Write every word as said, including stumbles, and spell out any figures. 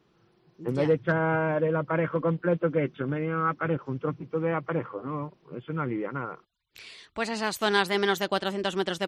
En ya. vez de echar el aparejo completo, que he hecho medio aparejo, un trocito de aparejo, no, eso no alivia nada. Pues esas zonas de menos de cuatrocientos metros de